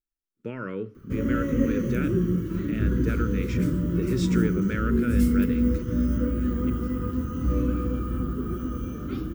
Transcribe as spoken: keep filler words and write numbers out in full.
borrow the American Way of Debt and Debtor Nation, the history of America in red ink.